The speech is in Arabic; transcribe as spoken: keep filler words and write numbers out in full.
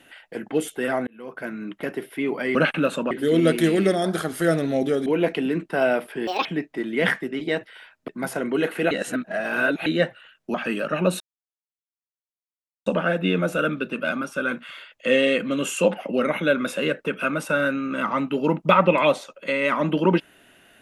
البوست يعني اللي هو كان كاتب فيه وقايل رحله صباحيه بيقول لك ايه؟ يقول لي انا عندي خلفيه عن المواضيع دي. بيقول لك اللي انت في رحله اليخت ديت، مثلا بيقول لك في رحله اسمها الحيه وحيه. الرحله الصباحيه دي مثلا بتبقى مثلا آه، من الصبح، والرحله المسائيه بتبقى مثلا عند غروب بعد العصر، آه، عند غروب